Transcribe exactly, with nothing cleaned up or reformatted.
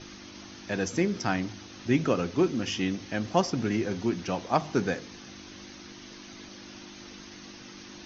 At the same time, they got a good machine and possibly a good job after that.